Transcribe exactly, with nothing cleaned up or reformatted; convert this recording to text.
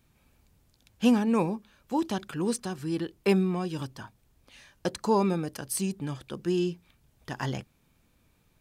Hinger no wot dat Klosterwedel immer jotter. Et komme mit der Zeit noch dabei, der Alex.